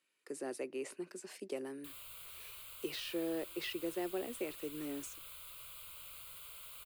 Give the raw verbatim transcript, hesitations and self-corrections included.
köze az egésznek, az a figyelem. És, és igazából ezért egy nagyon